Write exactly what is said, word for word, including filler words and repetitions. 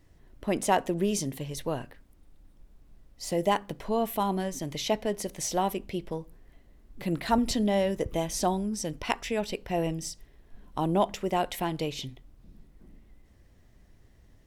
points out the reason for his work. So that the poor farmers and the shepherds of the Slavic people can come to know that their songs and patriotic poems are not without foundation.